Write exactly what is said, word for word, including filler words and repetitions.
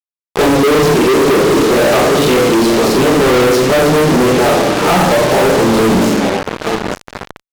Congress created the opportunities for Singaporeans traveling to make up half of all Indians.